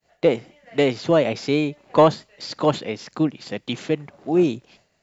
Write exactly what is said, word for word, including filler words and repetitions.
that that is why I say course course and school is a different way